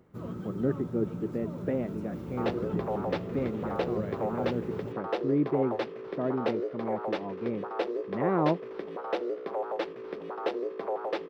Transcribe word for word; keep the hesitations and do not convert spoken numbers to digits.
When Nurkic goes to the bench, bam, you got Chandler. Bam, you got Torres. Now Nurkic got three big starting bigs coming out for all game. Now,